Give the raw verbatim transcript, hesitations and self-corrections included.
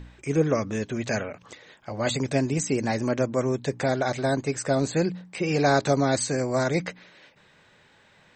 ኢሉሎ በትዊተር ኣብ ዋሽንግተን ዲሲ ናይ ዝመደበሩ ትካል ኣትላንቲክስ ካውንስል ክኢላ ቶማስ ዋሪክ